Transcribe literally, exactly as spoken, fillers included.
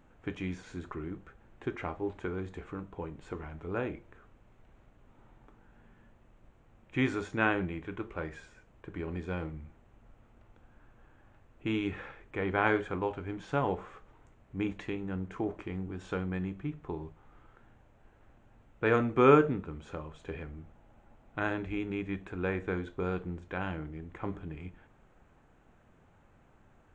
for Jesus's group to travel to those different points around the lake. Jesus now needed a place to be on his own. He gave out a lot of himself, meeting and talking with so many people. They unburdened themselves to him, and he needed to lay those burdens down in company.